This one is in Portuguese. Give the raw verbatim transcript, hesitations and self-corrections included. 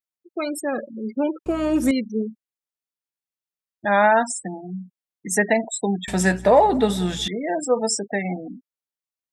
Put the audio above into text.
junto com um vídeo. Ah, sim. E você tem costume de fazer todos os dias ou você tem